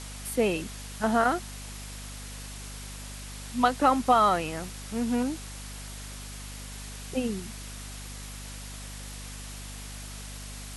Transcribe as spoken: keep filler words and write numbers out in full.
Sei. Aham. Uma campanha. Uhum. Sim.